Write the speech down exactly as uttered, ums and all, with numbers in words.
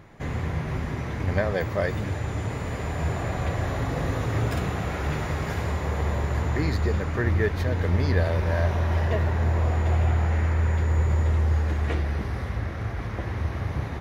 And now they're fighting. He's getting a pretty good chunk of meat out of that.